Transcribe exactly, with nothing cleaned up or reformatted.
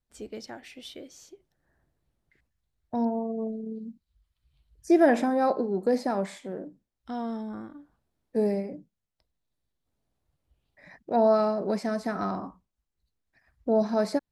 几个小时学习？嗯，基本上要五个小时。嗯对，我我想想啊，我好像。